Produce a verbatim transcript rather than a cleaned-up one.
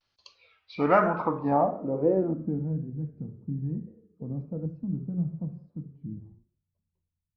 Cela montre bien le réel intérêt des acteurs privés pour l'installation de telles infrastructures.